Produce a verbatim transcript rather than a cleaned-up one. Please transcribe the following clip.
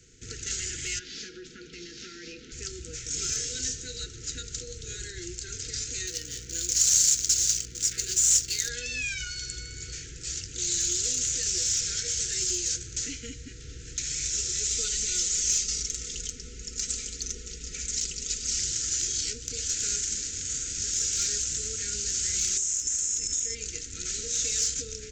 put them in a bathtub or something that's already filled with water. You don't want to fill up a tub full of water and dump your cat in it. No. It's going to scare him and lose him. It's not a good idea. So just want to have empty cup, let the water flow down the drain. Make sure you get all the shampoo.